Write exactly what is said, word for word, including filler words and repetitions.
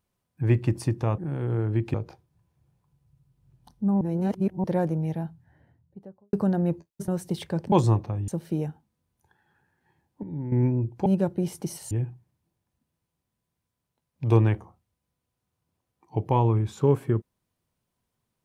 Viki citat. Viki. No, od Radimira. Pita koliko nam je gnostička knjiga. Poznata je. Sofija. Mm, po... Knjiga Pistis. Je. Donekle. O Pavlu i Sofiju.